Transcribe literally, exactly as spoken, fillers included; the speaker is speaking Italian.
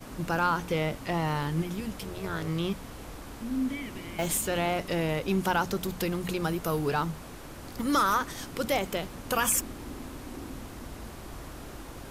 imparate eh, negli ultimi anni non deve essere eh, imparato tutto in un clima di paura, ma potete trasformare